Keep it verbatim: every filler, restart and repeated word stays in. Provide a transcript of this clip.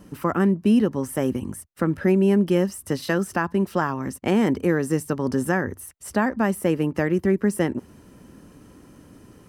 for unbeatable savings. From premium gifts to show-stopping flowers and irresistible desserts, start by saving thirty-three percent